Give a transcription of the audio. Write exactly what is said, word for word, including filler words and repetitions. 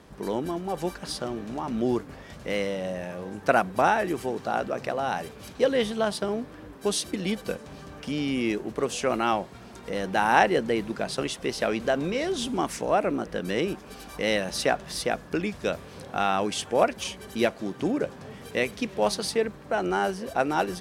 Diploma é uma vocação, um amor, é um trabalho voltado àquela área. E a legislação possibilita que o profissional é, da área da educação especial e da mesma forma também é, se, se aplica ao esporte e à cultura, é, que possa ser para análise, análise